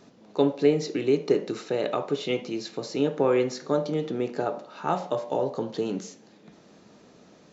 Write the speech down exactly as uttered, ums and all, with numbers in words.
Complaints related to fair opportunities for Singaporeans continue to make up half of all complaints